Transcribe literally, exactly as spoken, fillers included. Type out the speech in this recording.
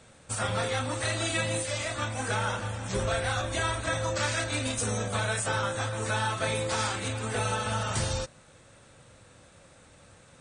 సమయము